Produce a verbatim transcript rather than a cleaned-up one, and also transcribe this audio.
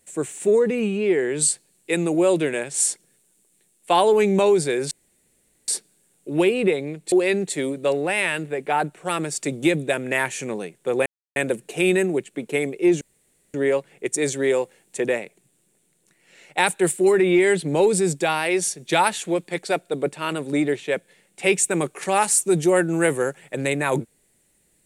for forty years in the wilderness, following Moses, waiting to go into the land that God promised to give them nationally, the land of Canaan, which became Israel. It's Israel today. After forty years, Moses dies. Joshua picks up the baton of leadership, takes them across the Jordan River, and they now